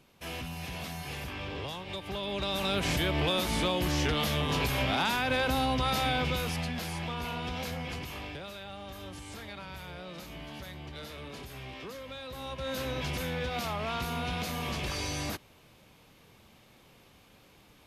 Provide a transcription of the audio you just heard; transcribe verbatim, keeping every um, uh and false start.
Long afloat on a shipless ocean, I did all my best to smile, till your singing eyes and fingers drew me love into your eyes.